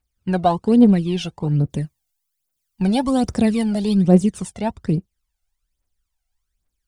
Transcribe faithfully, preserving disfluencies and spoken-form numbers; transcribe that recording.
на балконе моей же комнаты. Мне было откровенно лень возиться с тряпкой